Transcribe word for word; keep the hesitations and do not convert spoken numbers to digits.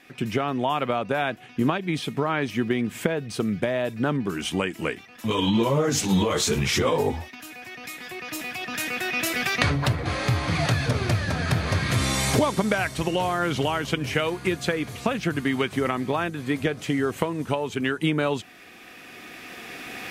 To John Lott about that. You might be surprised you're being fed some bad numbers lately. The Lars Larson Show. Welcome back to the Lars Larson Show. It's a pleasure to be with you, and I'm glad to get to your phone calls and your emails.